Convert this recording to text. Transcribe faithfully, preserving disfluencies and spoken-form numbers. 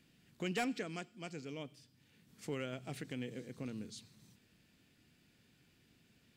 Conjuncture mat matters a lot for uh, African e economies.